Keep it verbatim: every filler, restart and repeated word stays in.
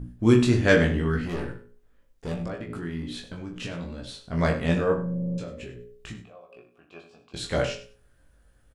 Would to heaven you were here. Then by degrees and with gentleness I might enter a subject too delicate for distant discussion.